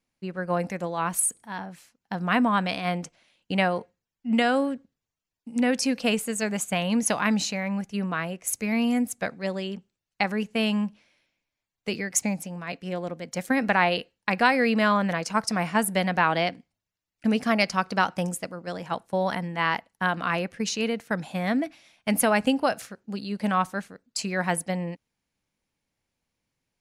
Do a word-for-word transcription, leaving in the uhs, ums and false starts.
we were going through the loss of, of my mom, and, you know, no, no two cases are the same. So I'm sharing with you my experience, but really everything that you're experiencing might be a little bit different. But I, I got your email, and then I talked to my husband about it, and we kind of talked about things that were really helpful and that um, I appreciated from him. And so I think what, for, what you can offer for, to your husband